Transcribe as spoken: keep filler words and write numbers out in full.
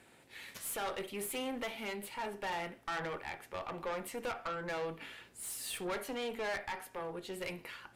So if you've seen, the hint has been Arnold Expo. I'm going to the Arnold Schwarzenegger Expo, which is in